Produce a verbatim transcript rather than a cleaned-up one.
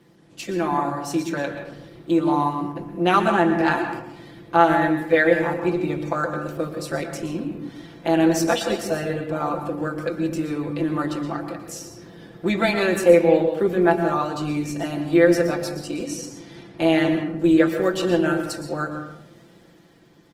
Chunar, C-Trip, Elong. Now that I'm back, I'm very happy to be a part of the Focusrite team, and I'm especially excited about the work that we do in emerging markets. We bring to the table proven methodologies and years of expertise, and we are fortunate enough to work